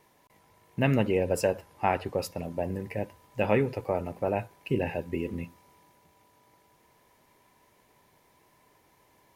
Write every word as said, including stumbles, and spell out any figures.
Nem nagy élvezet, ha átlyukasztanak bennünket, de ha jót akarnak vele, ki lehet bírni.